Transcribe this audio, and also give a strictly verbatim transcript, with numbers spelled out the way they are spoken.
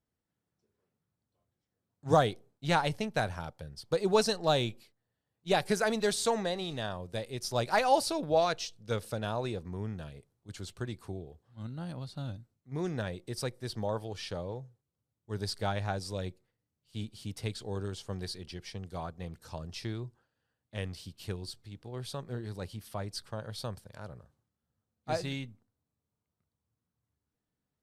Right. Yeah, I think that happens. But it wasn't like, yeah, because, I mean, there's so many now that it's like, I also watched the finale of Moon Knight, which was pretty cool. Moon Knight? What's that? Moon Knight. It's like this Marvel show where this guy has like, he, he takes orders from this Egyptian god named Khonshu, and he kills people or something, or like he fights crime or something. I don't know. Is I, he...